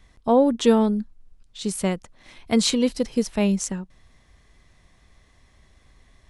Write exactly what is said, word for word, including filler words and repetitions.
"Oh, John," she said, and she lifted his face up.